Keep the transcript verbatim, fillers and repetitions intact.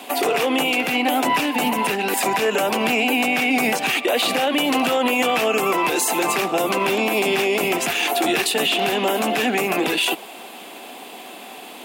تو رو میبینم ببین دل تو دلم نیست، گشتم این دنیا رو مثل تو هم نیست، توی چشم من ببین عشق